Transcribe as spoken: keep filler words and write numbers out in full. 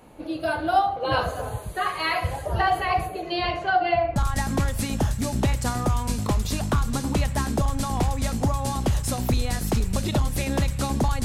की कर लो प्लस तो x प्लस x कितने x हो गए God have mercy you better run come she have but wait I don't know how you grow up so fierce but you don't feel like a boy